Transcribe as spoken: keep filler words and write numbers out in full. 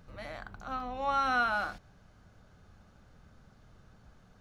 ไม่เอาอ่ะ